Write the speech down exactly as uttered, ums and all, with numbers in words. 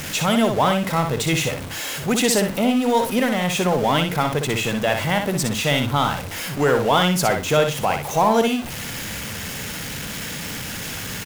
China Wine Competition, which is an annual international wine competition that happens in Shanghai, where wines are judged by quality,